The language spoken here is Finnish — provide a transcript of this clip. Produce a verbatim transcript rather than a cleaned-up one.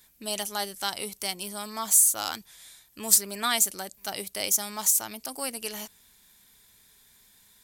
meidät laitetaan yhteen isoon massaan. Musliminaiset laitetaan yhteen isoon massaan, mutta on kuitenkin lähes